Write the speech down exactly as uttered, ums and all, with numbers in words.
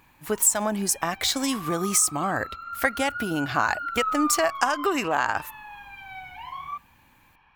with someone who's actually really smart. Forget being hot. Get them to ugly laugh.